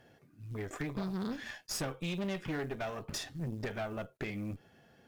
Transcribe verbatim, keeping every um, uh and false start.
We have free will. Mm-hmm. So even if you're a developed, developing